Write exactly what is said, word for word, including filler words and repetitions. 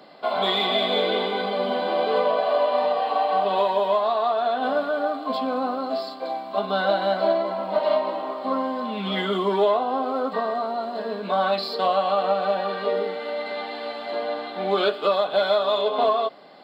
Though I'm just a man, when you are by my side, with the help of